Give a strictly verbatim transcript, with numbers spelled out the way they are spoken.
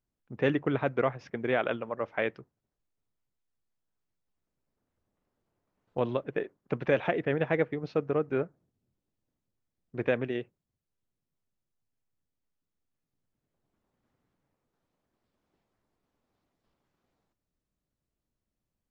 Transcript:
متهيألي كل حد راح اسكندرية على الأقل مرة في حياته. والله ت- طب بتلحقي تعملي حاجة في يوم الصد رد ده؟ بتعملي ايه؟